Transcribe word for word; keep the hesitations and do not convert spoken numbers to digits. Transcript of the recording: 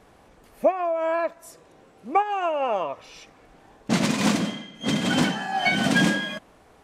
Vorwärts, Marsch!